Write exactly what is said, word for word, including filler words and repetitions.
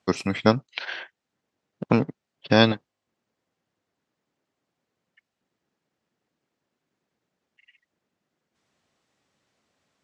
kursunu falan. Ama yani